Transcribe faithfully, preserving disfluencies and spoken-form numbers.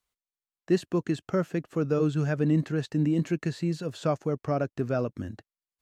This book is perfect for those who have an interest in the intricacies of software product development.